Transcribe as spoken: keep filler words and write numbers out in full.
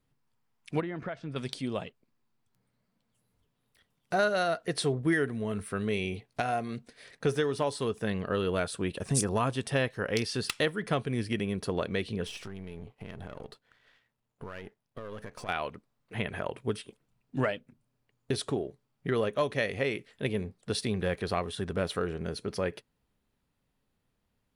What are your impressions of the Q Lite? Uh, it's a weird one for me. Um, because there was also a thing early last week. I think Logitech or Asus, every company is getting into like making a streaming handheld, right? Or like a cloud handheld, which right is cool. You're like, okay, hey, and again, the Steam Deck is obviously the best version of this, but it's like,